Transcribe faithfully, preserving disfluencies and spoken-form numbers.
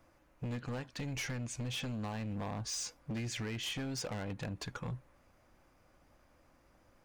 Neglecting transmission line loss, these ratios are identical.